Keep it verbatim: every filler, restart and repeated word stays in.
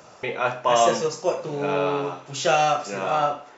make us pump, access your squad to uh, push up, sit yeah. up.